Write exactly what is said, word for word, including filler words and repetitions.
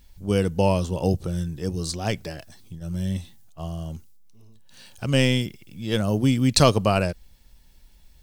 where the bars were open, it was like that. You know what I mean? Um, I mean, you know, we, we talk about it.